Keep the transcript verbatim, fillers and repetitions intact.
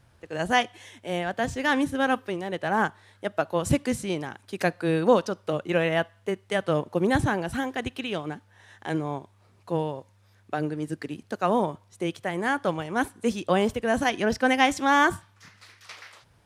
てください。えー、私がミスバラップになれたらやっぱこうセクシーな企画をちょっといろいろやってって、あとこう皆さんが参加できるようなあのこう番組作りとかをしていきたいなと思います。ぜひ応援してください。よろしくお願いします。